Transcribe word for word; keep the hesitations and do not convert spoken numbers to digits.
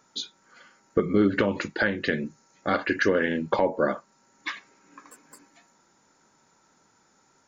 but moved on to painting after joining Cobra.